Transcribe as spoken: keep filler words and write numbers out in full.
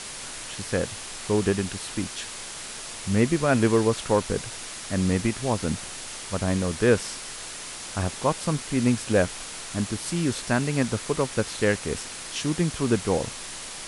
she said, goaded into speech. Maybe my liver was torpid, and maybe it wasn't, but I know this. I have got some feelings left, and to see you standing at the foot of that staircase, shooting through the door,